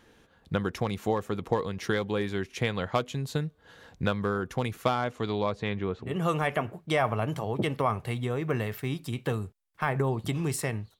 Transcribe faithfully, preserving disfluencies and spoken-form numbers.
Number twenty-four for the Portland Trailblazers, Chandler Hutchinson. Number twenty-five for the Los Angeles. Đến hơn hai trăm quốc gia và lãnh thổ trên toàn thế giới với lệ phí chỉ từ hai đô chín mươi cent.